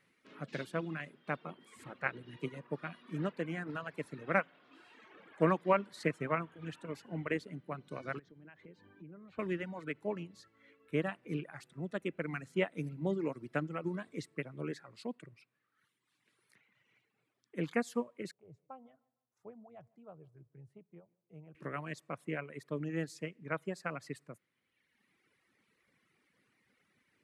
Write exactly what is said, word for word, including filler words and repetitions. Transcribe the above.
atravesaban una etapa fatal en aquella época y no tenían nada que celebrar. Con lo cual se cebaron con estos hombres en cuanto a darles homenajes. Y no nos olvidemos de Collins, que era el astronauta que permanecía en el módulo orbitando la Luna esperándoles a los otros. El caso es que España fue muy activa desde el principio en el programa espacial estadounidense gracias a las estaciones.